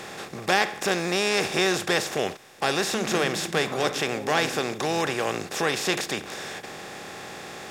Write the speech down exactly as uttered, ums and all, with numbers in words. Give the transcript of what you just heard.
back to near his best form. I listened to him speak watching Braith and Gordy on three sixty.